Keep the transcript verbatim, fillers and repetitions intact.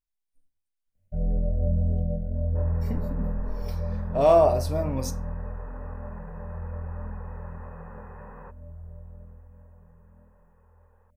اه اسماء الممثل.